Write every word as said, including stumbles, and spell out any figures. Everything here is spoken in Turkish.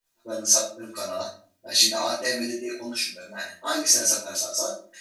Ben sattığım kanala. Ya, şimdi A T M'de diye konuşmuyorum yani. Hangisine satarsan sat.